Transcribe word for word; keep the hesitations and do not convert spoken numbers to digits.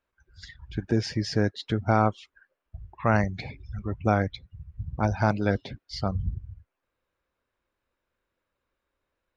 To this he said to have grinned and replied, "I'll handle it, son."